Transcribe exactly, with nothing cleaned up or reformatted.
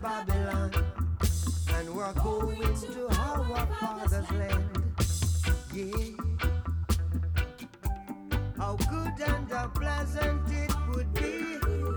Babylon, and we're going to our Father's land. Yeah. How good and how pleasant it would be